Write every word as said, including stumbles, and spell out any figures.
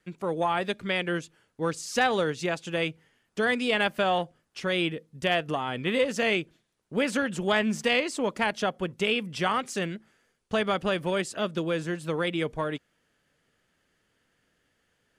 for why the Commanders were sellers yesterday during the N F L trade deadline. It is a Wizards Wednesday, so we'll catch up with Dave Johnson, play-by-play voice of the Wizards, the radio party.